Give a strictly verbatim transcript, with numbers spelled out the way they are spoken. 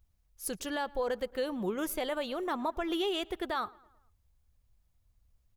சுற்றுலா போறதுக்கு முழு செலவையும் நம்ம பள்ளியே ஏத்துக்குதாம்.